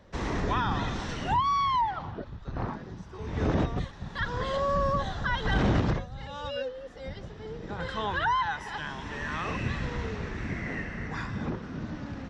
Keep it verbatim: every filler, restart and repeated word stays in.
Wow. Woo! The light is still yellow. Oh, I love it. Love it. Seriously? You gotta calm your ass down, man. Wow.